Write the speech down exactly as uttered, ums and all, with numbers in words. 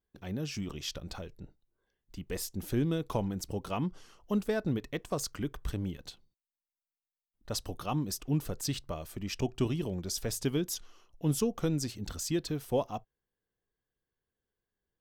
einer Jury standhalten. Die besten Filme kommen ins Programm und werden mit etwas Glück prämiert. Das Programm ist unverzichtbar für die Strukturierung des Festivals und so können sich Interessierte vorab